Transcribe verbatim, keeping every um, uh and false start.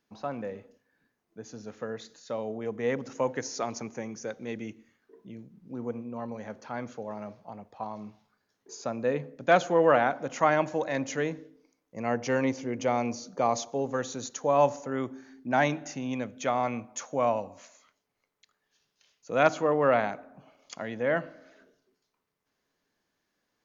Sunday, this is the first, so we'll be able to focus on some things that maybe you we wouldn't normally have time for on a on a Palm Sunday. But that's where we're at, the triumphal entry in our journey through John's Gospel, verses twelve through nineteen of John twelve. So that's where we're at. Are you there?